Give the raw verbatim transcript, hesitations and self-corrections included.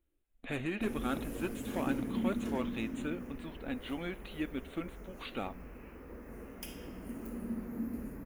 Herr Hildebrand sitzt vor einem Kreuzworträtsel und sucht ein Dschungeltier mit fünf Buchstaben.